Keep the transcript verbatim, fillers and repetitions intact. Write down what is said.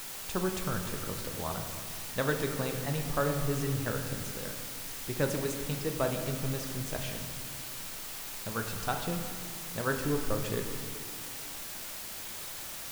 to return to Costablana, never to claim any part of his inheritance there, because it was tainted by the infamous concession. Never to touch it, never to approach it,